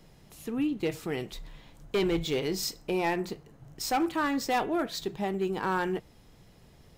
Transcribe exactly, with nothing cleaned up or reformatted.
three different images, and sometimes that works depending on